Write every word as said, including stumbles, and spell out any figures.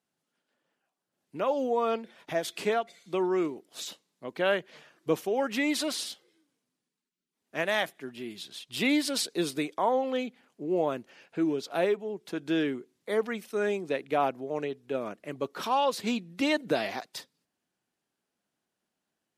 No one has kept the rules, okay? Before Jesus and after Jesus. Jesus is the only one who was able to do everything that God wanted done. And because he did that,